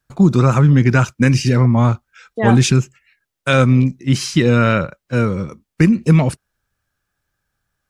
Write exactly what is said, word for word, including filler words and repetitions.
gut, oder habe ich mir gedacht, nenne ich dich einfach mal ja. Volicious. Ähm, ich äh, äh, bin immer auf